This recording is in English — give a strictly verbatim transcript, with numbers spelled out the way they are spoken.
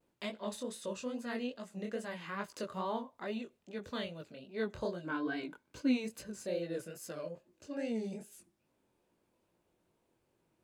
And also social anxiety of niggas I have to call. Are you, you're playing with me. You're pulling my leg. Please to say it isn't so. Please.